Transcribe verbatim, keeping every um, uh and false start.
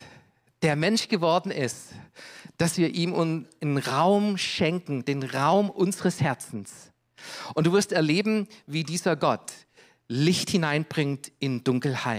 der Mensch geworden ist, dass wir ihm einen Raum schenken, den Raum unseres Herzens. Und du wirst erleben, wie dieser Gott Licht hineinbringt in Dunkelheit.